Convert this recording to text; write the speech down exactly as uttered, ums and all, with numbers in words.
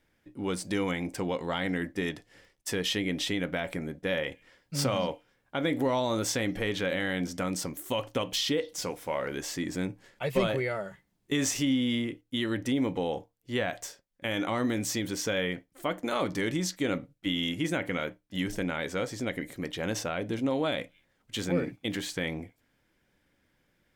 was doing to what Reiner did to Shiganshina back in the day. Mm-hmm. So I think we're all on the same page that Eren's done some fucked up shit so far this season. I think but we are. Is he irredeemable yet? And Armin seems to say, fuck no, dude. He's going to be, he's not going to euthanize us. He's not going to commit genocide. There's no way. Which is an Word. interesting